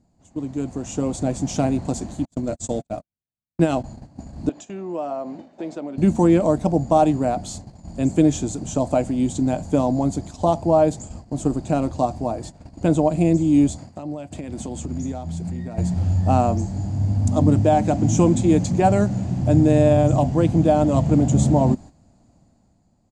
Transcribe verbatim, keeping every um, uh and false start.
It's really good for a show. It's nice and shiny, plus it keeps some of that salt out. Now, the two um, things I'm going to do for you are a couple body wraps and finishes that Michelle Pfeiffer used in that film. One's a clockwise, one's sort of a counterclockwise. Depends on what hand you use. I'm left-handed, so it'll sort of be the opposite for you guys. Um, I'm going to back up and show them to you together, and then I'll break them down and I'll put them into a small